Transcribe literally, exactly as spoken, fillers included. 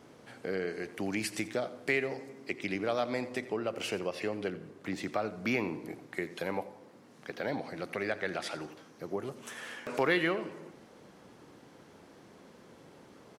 eh, turística, pero equilibradamente con la preservación del principal bien que tenemos, que tenemos en la actualidad, que es la salud. ¿De acuerdo? Por ello,